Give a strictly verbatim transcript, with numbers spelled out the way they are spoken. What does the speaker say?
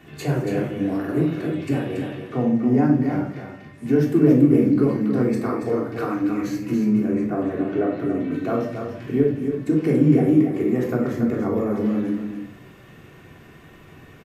Xavier Morrito, Xavier, con Bianca. Yo estuve allí de incógnito y estaba por acá, no los tímidos, estaban en la clase, los invitados. Yo, yo, yo quería ir, quería estar presente en la boda de uno de